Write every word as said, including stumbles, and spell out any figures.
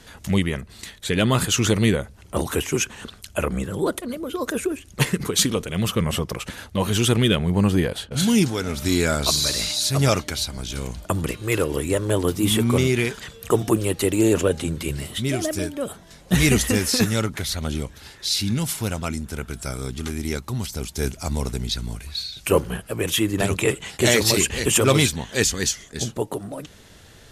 Muy bien. Se llama Jesús Hermida. ¿El Jesús Hermida? ¿Lo tenemos, el Jesús? Pues sí, lo tenemos con nosotros. Don Jesús Hermida, muy buenos días. Muy buenos días, hombre, señor hombre. Casamayor. Hombre, míralo, ya me lo dice con, Mire, con puñetería y retintines. Mire usted, mire usted, señor Casamayor, si no fuera malinterpretado, yo le diría, ¿cómo está usted, amor de mis amores? Toma, a ver si dirán Pero, que, que eh, somos, sí, eh, somos... Lo mismo, eso, eso, eso. Un poco muy...